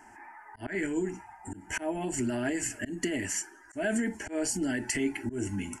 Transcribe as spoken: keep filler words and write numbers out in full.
I hold the power of life and death for every person I take with me.